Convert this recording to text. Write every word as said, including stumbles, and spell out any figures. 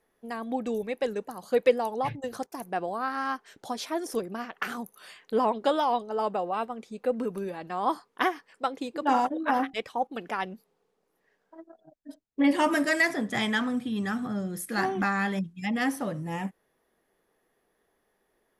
น้ำบูดูไม่เป็นหรือเปล่าเคยไปลองรอบนึงเขาจัดแบบว่าพอร์ชั่นสวยมากอ้าวลองก็ลองเราแบบว่าบางทีก็เบื่อเบื่อเนาะอ่ะบางทีก็เหรอมีพวกเหรออาหารในท็อปเหมือนกันในท็อปมันก็น่าสนใจนะบางทีเนาะเออสลัใช่ดบาร์อะไรอย่างเงี้ยน่าสนนะ